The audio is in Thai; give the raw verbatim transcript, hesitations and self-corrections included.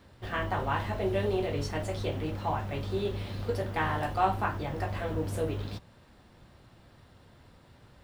นะคะแต่ว่าถ้าเป็นเรื่องนี้เดี๋ยวดิฉันจะเขียนรีพอร์ตไปที่ผู้จัดการแล้วก็ฝากย้ำกับทางรูมเซอร์วิส